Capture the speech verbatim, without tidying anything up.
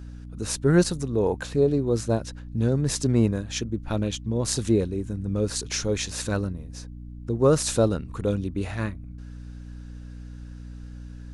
but the spirit of the law clearly was that no misdemeanor should be punished more severely than the most atrocious felonies. The worst felon could only be hanged.